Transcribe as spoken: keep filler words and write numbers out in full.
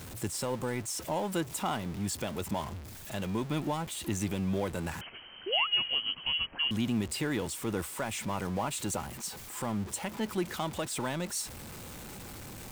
that celebrates all the time you spent with Mom. And a Movement watch is even more than that. Leading materials for their fresh modern watch designs, from technically complex ceramics